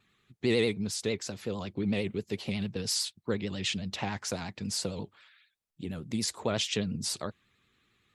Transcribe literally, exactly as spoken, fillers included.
big mistakes I feel like we made with the Cannabis Regulation and Tax Act. And so, you know, these questions are